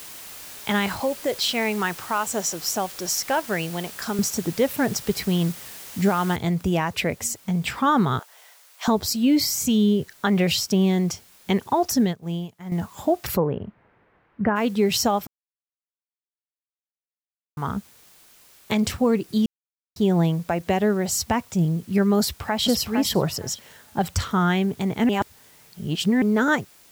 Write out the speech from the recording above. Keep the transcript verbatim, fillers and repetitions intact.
And I hope that sharing my process of self-discovery when it comes to the difference between drama and theatrics and trauma helps you see, understand, and ultimately, and hopefully, guide yourself and toward healing by better respecting your most precious resources of time and energy. You're not